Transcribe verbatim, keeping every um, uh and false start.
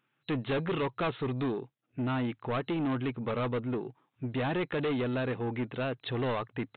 ಜಗ್ ರೊಕ್ಕ ಸುರಿದು ನಾ ಈ ಕ್ವಾಟಿ ನೋಡ್ಲಿಕ್ ಬರೋ ಬದ್ಲು ಬ್ಯಾರೆ ಕಡೆ ಎಲ್ಲಾರೆ ಹೋಗಿದ್ರ ಚಲೋ ಆಗ್ತಿತ್ತು.